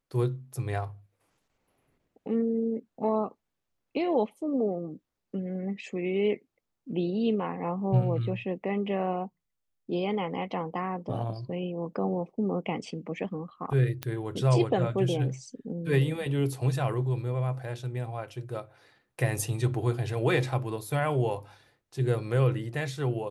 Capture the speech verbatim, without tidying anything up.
多怎么样？嗯，我因为我父母嗯属于离异嘛，然后我就嗯是跟着爷爷奶奶长大嗯的，啊，所以我跟我父母的感情不是很好，对对，我知道，我知道，基本不就是联系。对，因嗯为就是从小如果没有办法陪在身边的话，这个感情就不会很深。我也差不多，虽然我这个没有离，但是我。